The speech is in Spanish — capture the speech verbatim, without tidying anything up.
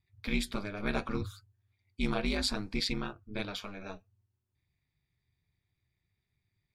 Cristo de la Veracruz y María Santísima de la Soledad.